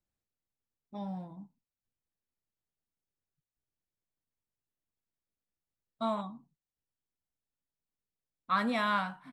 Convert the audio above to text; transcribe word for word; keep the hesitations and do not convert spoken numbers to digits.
어, 어. 아니야.